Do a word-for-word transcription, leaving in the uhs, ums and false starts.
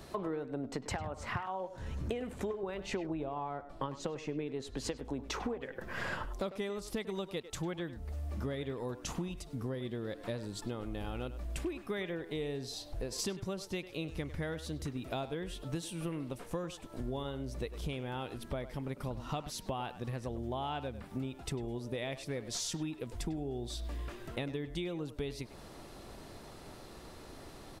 algorithm to tell us how influential we are on social media, specifically Twitter. Okay, let's take a look at Twitter Grader, or Tweet Grader as it's known now. Now, Tweet Grader is simplistic in comparison to the others. This was one of the first ones that came out. It's by a company called HubSpot that has a lot of neat tools. They actually have a suite of tools, and their deal is basically